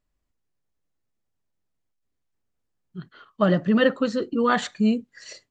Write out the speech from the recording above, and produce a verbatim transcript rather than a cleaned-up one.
Olha, a primeira coisa, eu acho que